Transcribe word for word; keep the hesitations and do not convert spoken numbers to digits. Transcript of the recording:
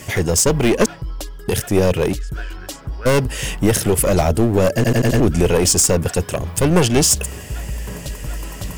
حدى صبري اختيار رئيس الشباب يخلف العدو الألود للرئيس السابق ترامب. فالمجلس